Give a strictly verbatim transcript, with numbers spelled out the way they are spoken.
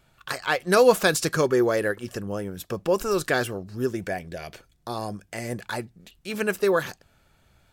I, I no offense to Kobe White or Ethan Williams, but both of those guys were really banged up. Um, and I even if they were